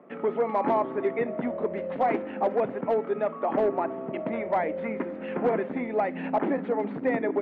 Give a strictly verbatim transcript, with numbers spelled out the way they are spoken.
was when my mom said, if you could be Christ, I wasn't old enough to hold my and be right. Jesus, what is he like? I picture him standing with